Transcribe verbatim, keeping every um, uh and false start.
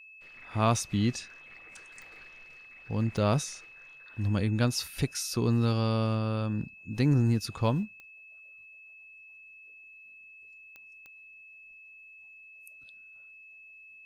H-Speed. Und das. Nochmal eben ganz fix zu unserem Dingen hier zu kommen.